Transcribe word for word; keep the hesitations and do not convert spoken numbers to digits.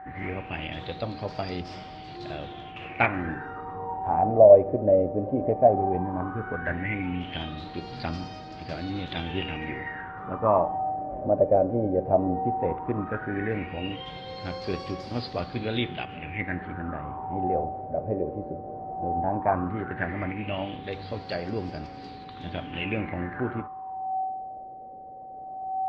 ที่เข้าไปอาจจะต้องเข้าไปตั้งฐานลอยขึ้นในพื้นที่ใกล้ๆบริเวณนั้นเพื่อกดดันไม่ให้มีการจุดซ้ำนะครับอันนี้ทางที่ทำอยู่แล้วก็มาตรการที่จะทำพิเศษขึ้นก็คือเรื่องของหากเกิดจุดฮอตสปอตขึ้นก็รีบดับอย่างให้ทันทีทันใดให้เร็วดับให้เร็วที่สุดรวมทั้งการที่ประชาสัมพันธ์พี่น้องได้เข้าใจร่วมกันนะครับในเรื่องของผู้ที่